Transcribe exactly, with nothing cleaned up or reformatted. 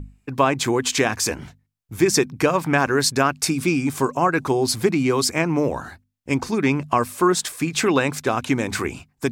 by George Jackson. Visit gov matters dot t v for articles, videos, and more, including our first feature-length documentary, The